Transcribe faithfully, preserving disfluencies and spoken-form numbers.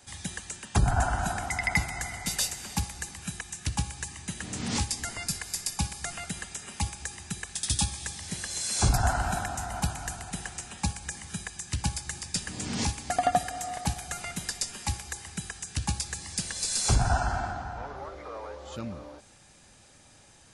Someone